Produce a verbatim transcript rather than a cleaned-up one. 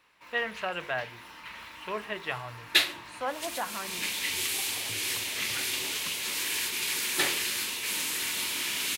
بریم سر بعدی. صلح جهانی. صلح جهانی.